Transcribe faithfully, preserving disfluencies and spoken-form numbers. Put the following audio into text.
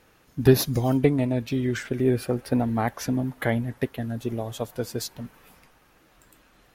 This bonding energy usually results in a maximum kinetic energy loss of the system.